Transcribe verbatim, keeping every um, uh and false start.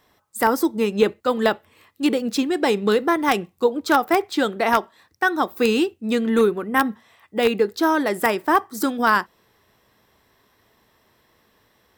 Giáo dục nghề nghiệp công lập, Nghị định chín mươi bảy mới ban hành cũng cho phép trường đại học tăng học phí nhưng lùi một năm. Đây được cho là giải pháp dung hòa